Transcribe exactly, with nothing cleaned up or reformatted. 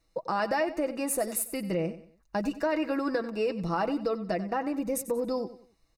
ಆದಾಯ ತೆರಿಗೆ ಸಲ್ಲಿಸ್ದಿದ್ರೆ ಅಧಿಕಾರಿಗಳು ನಮ್ಗೆ ಭಾರಿ ದೊಡ್ಡ್ ದಂಡನೇ ವಿಧಿಸ್ಬಹುದು.